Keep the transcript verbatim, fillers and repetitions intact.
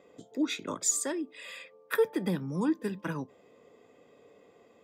pușilor săi cât de mult îl preocupă.